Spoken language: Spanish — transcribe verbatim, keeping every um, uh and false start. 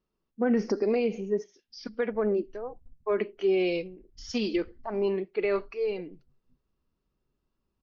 Bueno, esto que me dices es súper bonito porque sí, yo también creo que